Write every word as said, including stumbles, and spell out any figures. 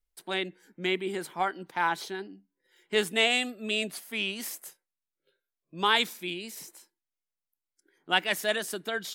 Explain maybe his heart and passion. His name means feast, my feast. Like I said, it's the third